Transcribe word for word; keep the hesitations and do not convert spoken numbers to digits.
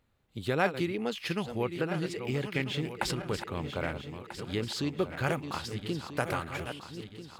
یلاگیری منٛز چھنہٕ ہوٹلن ہنٛز اییر کنڈیشنگ اصل پٲٹھۍ کٲم کران، ییٚمہ سۭتۍ بہٕ گرم آسنہٕ کنۍ تتان چھس۔